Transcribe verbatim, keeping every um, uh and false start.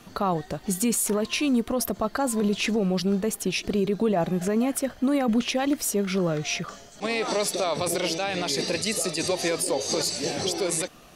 Каута. Здесь силачи не просто показывали, чего можно достичь при регулярных занятиях, но и обучали всех желающих. Мы просто возрождаем наши традиции дедов и отцов. То есть, что